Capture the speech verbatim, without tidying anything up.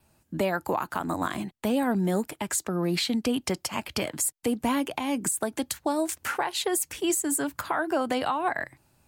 their guac on the line. They are milk expiration date detectives. They bag eggs like the twelve precious pieces of cargo they are.